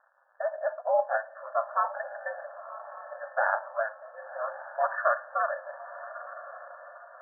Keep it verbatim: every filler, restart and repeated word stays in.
This is open to the public visit, except when it is used for church services.